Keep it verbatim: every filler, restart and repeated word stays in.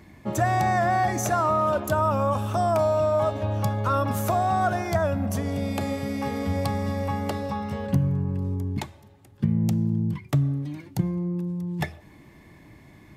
Days are dark, I'm fully empty.